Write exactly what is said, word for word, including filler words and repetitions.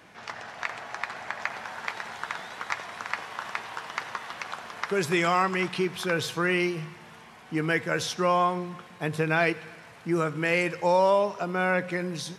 Because the Army keeps us free, you make us strong, and tonight you have made all Americans